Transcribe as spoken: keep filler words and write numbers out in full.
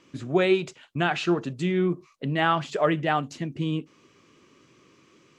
weight, not sure what to do. And now she's already down ten